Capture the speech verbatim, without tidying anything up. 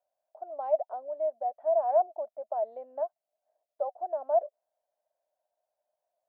যখন মায়ের আঙুলের ব্যথার আরাম করতে পারলেন না, তখন আমার